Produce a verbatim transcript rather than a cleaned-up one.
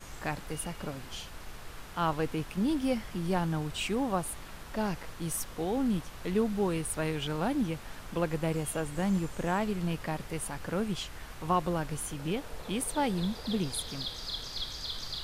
Карты сокровищ. А в этой книге я научу вас, как исполнить любое свое желание благодаря созданию правильной карты сокровищ во благо себе и своим близким.